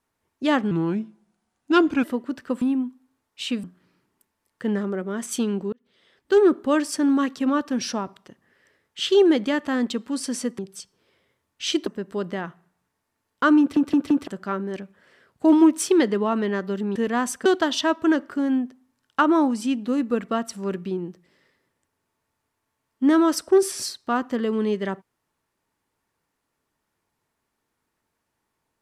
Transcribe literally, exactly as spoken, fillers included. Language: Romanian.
Iar noi ne-am prefăcut că voim și când am rămas singuri, domnul Pearson m-a chemat în șoaptă și imediat a început să se tămiți. Și tot pe podea. Am intrat într-o cameră, cu o mulțime de oameni adormiți, târască, tot așa până când am auzit doi bărbați vorbind. Ne-am ascuns în spatele unei drapeluri.